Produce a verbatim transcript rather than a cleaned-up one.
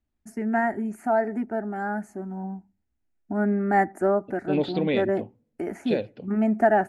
Sì, me- i soldi per me sono un mezzo per Uno raggiungere, strumento, eh, sì, certo. mi interessa